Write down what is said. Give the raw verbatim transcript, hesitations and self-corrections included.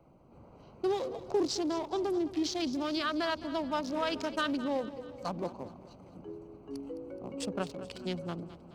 No bo no kurczę, no on do mnie pisze i dzwoni, a Mela to zauważyła i kazała mi go zablokować. No, przepraszam, że się nie znam.